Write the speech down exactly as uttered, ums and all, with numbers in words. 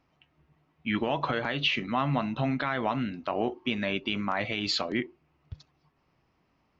如果佢喺荃灣運通街搵唔到便利店買汽水